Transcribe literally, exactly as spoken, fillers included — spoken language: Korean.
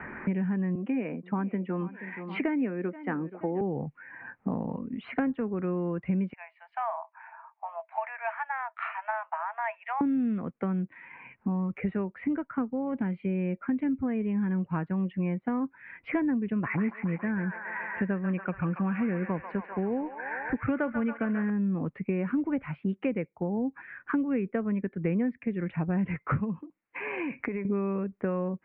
일을 하는 게 저한테는 좀 시간이 여유롭지 않고 어, 시간적으로 데미지가 있어서 어, 보류를 하나 가나 마나 이런 어떤 어, 계속 생각하고 다시 컨템플레이팅 하는 과정 중에서 시간 낭비를 좀 많이 했습니다. 그러다 보니까 방송을 할 여유가 없었고 또 그러다 보니까는 어떻게 한국에 다시 있게 됐고 한국에 있다 보니까 또 내년 스케줄을 잡아야 됐고 그리고 또